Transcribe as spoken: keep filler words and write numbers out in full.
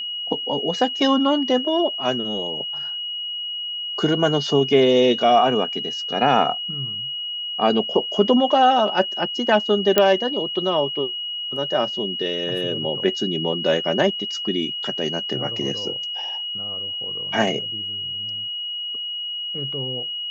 お、お酒を飲んでも、あの、車の送迎があるわけですから、うん。あの、こ、子供があ、あっちで遊んでる間に大人は大人で遊んでも遊べると。別に問題がないって作り方になってるなわけです。るほど。なるほどね。はい。ディズニーね。えっと、